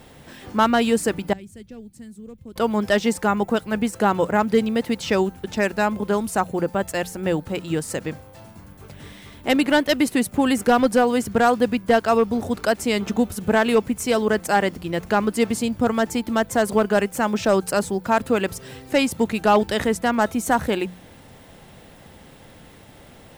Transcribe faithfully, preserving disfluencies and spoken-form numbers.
მამა იოსები დაისაჯა უცენზურო ფოტომონტაჟის გამოქვეყნების გამო. რამდენიმე თვით შეუჩერდა მღვდელმსახურება, წერს მეუფე იოსები. ემიგრანტებისთვის ფულის გამოძალვის ბრალდებით დაკავებულ ხუთკაციან ჯგუფს ბრალი ოფიციალურად წარედგინათ. გამოძიების ინფორმაციით მათ საზღვარგარეთ სამუშაოდ წასულ ქართველებს Facebook-ი გაუტეხეს და მათი სახელი